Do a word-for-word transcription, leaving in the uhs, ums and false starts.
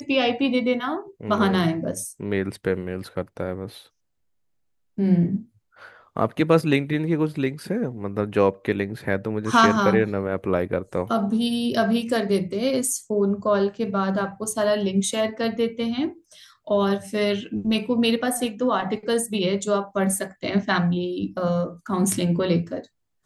PIP दे देना, बहाना है बस। मेल्स पे मेल्स करता है बस। हम्म। आपके पास लिंक्डइन के कुछ लिंक्स हैं, मतलब जॉब के लिंक्स हैं तो मुझे हाँ शेयर करिए हाँ, ना, मैं अप्लाई करता हूँ। अभी अभी कर देते हैं, इस फोन कॉल के बाद आपको सारा लिंक शेयर कर देते हैं। और फिर मेरे को मेरे पास एक दो आर्टिकल्स भी है जो आप पढ़ सकते हैं फैमिली काउंसलिंग को लेकर।